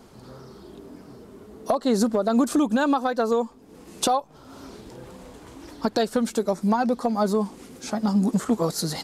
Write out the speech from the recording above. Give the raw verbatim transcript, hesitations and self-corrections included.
Okay, super. Dann gut Flug, ne? Mach weiter so. Ciao. Hat gleich fünf Stück auf Mal bekommen, also scheint nach einem guten Flug auszusehen.